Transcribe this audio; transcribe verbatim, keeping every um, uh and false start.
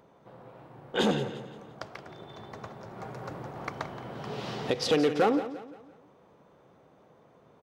extended from